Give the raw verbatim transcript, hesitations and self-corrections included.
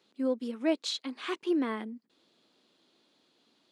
You will be a rich and happy man.